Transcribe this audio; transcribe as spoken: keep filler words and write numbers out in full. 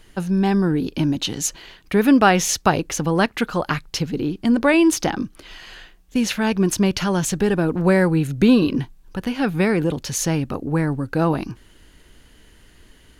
of memory images driven by spikes of electrical activity in the brainstem. These fragments may tell us a bit about where we've been, but they have very little to say about where we're going.